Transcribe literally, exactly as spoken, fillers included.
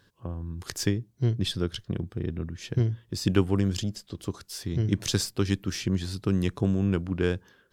um, chci, hmm. když se tak řekne úplně jednoduše. Hmm. Jestli dovolím říct to, co chci, hmm. i přesto, že tuším, že se to někomu nebude